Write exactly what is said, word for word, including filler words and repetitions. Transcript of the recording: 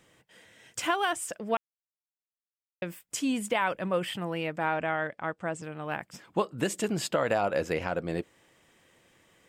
Tell us what have teased out emotionally about our, our president-elect. Well, this didn't start out as a how to manipulate